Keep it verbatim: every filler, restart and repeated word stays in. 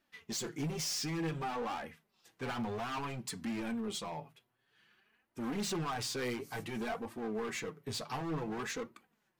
Is there any sin in my life that I'm allowing to be unresolved? The reason why I say I do that before worship is I want to worship